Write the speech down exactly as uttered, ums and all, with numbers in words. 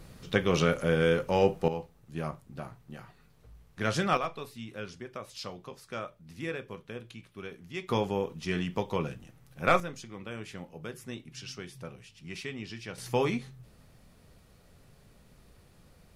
tegoże e, opowiadania. Grażyna Latos i Elżbieta Strzałkowska, dwie reporterki, które wiekowo dzieli pokolenie. Razem przyglądają się obecnej i przyszłej starości, jesieni życia swoich